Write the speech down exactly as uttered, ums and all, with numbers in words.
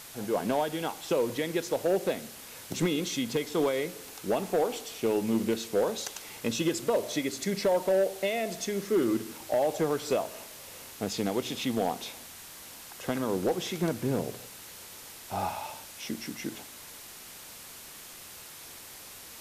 Do I? No, I do not. So Jen gets the whole thing, which means she takes away one forced. She'll move this for us. And she gets both. She gets two charcoal and two food all to herself. Let's see now, which did she want? I'm trying to remember, what was she going to build? Ah, shoot, shoot, shoot.